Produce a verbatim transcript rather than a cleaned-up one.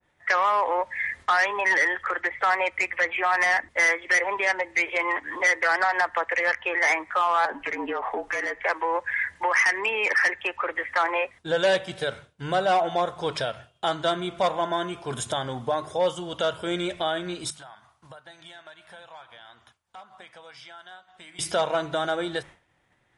و آین الکردستان پیک بجیانه جبر هندی هم بجن دانانا پاتریارکی لعنکا و گرنگی و خوگلت ابو بو حمی خلکی کردستانی للاکی تر ملا عمر کوچر اندامی پارلمانی کردستان و بانکخواز و ترخوینی آینی اسلام بدنگی امریکای راگاند ام پیک بجیانه پیوستا رنگدانوی